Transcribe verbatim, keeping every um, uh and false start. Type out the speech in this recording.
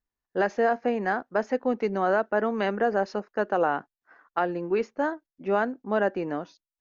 La seva feina va ser continuada per un membre de Softcatalà, el lingüista Joan Moratinos.